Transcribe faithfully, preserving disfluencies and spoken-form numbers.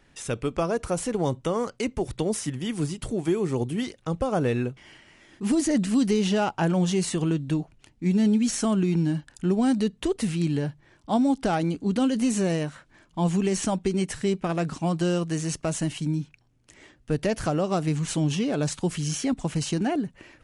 Ça peut paraître assez lointain et pourtant, Sylvie, vous y trouvez aujourd'hui un parallèle. Vous êtes-vous déjà allongé sur le dos, une nuit sans lune, loin de toute ville, en montagne ou dans le désert, en vous laissant pénétrer par la grandeur des espaces infinis? Peut-être alors avez-vous songé à l'astrophysicien professionnel